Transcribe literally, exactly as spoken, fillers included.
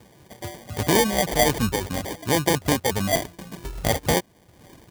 If you're in the isolation business, you're good people to know.